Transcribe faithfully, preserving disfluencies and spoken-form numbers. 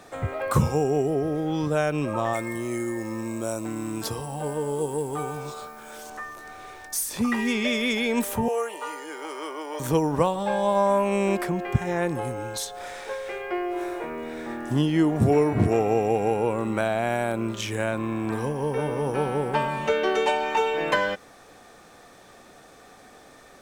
Cold and monumental seem for you the wrong companions. You were warm and gentle.